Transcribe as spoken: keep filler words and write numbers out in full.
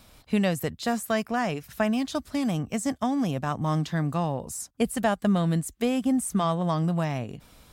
who knows that just like life, financial planning isn't only about long-term goals. It's about the moments big and small along the way.